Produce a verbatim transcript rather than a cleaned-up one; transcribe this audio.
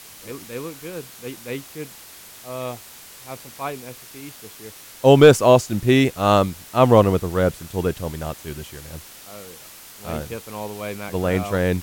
they they look good. They they could uh, have some fight in the S E C East this year. Ole Miss, Austin Peay. Um, I'm running with the Reps until they tell me not to this year, man. Oh yeah, Lane uh, Kiffin all the way. Matt the Lane train.